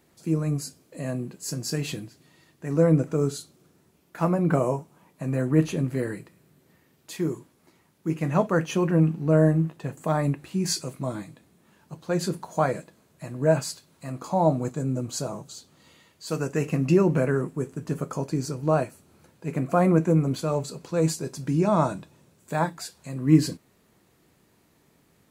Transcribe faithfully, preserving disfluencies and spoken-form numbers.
feelings and sensations, they learn that those come and go, and they're rich and varied. Two, we can help our children learn to find peace of mind, a place of quiet and rest and calm within themselves, so that they can deal better with the difficulties of life. They can find within themselves a place that's beyond facts and reason.